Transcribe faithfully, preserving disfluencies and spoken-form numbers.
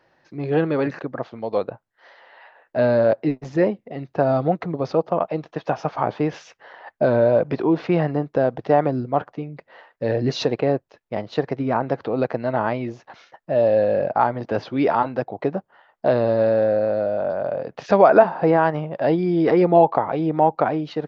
من غير ما يبقى ليك خبرة في الموضوع ده. آه ازاي؟ انت ممكن ببساطة انت تفتح صفحة على الفيس، آه بتقول فيها ان انت بتعمل ماركتينج آه للشركات. يعني الشركة تيجي عندك تقول لك ان انا عايز آه اعمل تسويق عندك وكده، آه تسوق لها. يعني اي اي موقع اي موقع اي شركة